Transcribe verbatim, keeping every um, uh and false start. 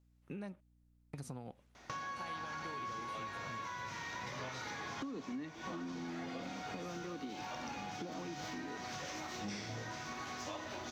なんかその台湾料理が美味しいんですかね。そうですね、あのー、台湾料理も美味しいです。